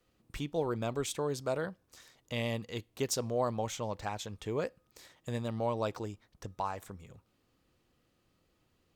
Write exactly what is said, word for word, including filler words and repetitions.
people remember stories better, and it gets a more emotional attachment to it, and then they're more likely to buy from you.